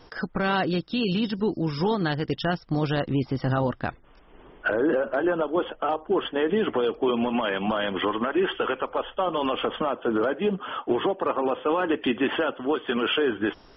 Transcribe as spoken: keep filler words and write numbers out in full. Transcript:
пра якія лічбы ўжо на гэты час можа весціся гаворка? Але на вось апошняя лічба, якую мы маем, маем журналіста, гэта па стану на шаснаццаць гадзін ужо прагаласавалі пятьдесят восемь и шесть